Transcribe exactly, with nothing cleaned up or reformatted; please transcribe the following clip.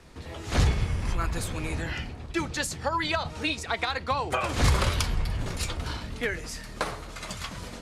It's not this one either. Dude, just hurry up, please. I gotta go. Here it is.